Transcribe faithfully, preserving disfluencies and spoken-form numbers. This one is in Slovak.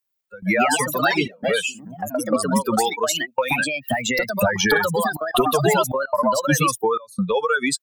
Tak ja, ja som to nevidel, vieš. To bolo proste úplne iné. Takže toto bola moja prvá skúsenosť, povedal som, dobre,